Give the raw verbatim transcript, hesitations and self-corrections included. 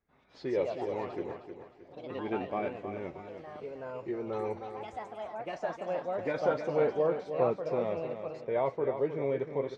C S warranty. We didn't buy it from them. Even though, even though I guess that's the way it works. I guess that's the way it works, but uh, they offered originally to put a